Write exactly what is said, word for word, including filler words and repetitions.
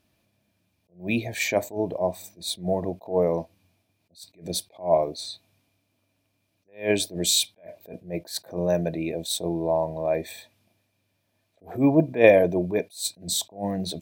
When we have shuffled off this mortal coil, must give us pause. There's the respect that makes calamity of so long life. For who would bear the whips and scorns of